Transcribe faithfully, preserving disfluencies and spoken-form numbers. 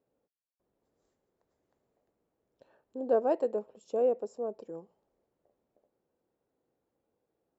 ну давай тогда включай я посмотрю